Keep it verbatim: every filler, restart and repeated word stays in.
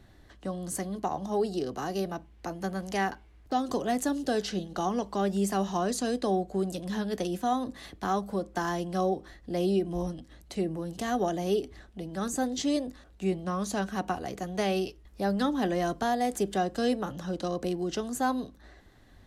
用繩綁好搖擺嘅物品等等㗎。當局呢針對全港六個易受海水倒灌影響嘅地方，包括大澳、鯉魚門、屯門嘉和里、聯安新村、元朗上下白泥等地，又安排旅遊巴呢接載居民去到庇護中心。